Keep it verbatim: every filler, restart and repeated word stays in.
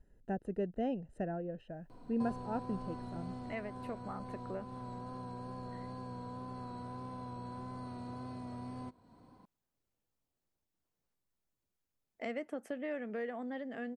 That's a good thing, said Alyosha. We must often take some. Evet, çok mantıklı. Evet, hatırlıyorum. Böyle onların ön